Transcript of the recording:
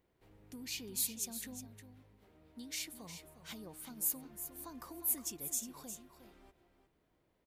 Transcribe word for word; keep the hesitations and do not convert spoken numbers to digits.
都市喧嚣中，您是否还有放松、放空自己的机会？